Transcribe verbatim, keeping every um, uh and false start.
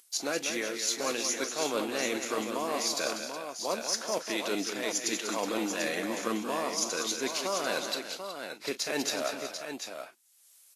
Snagios one is the common name from master. Once copied and pasted common name from master to the client. Hit enter.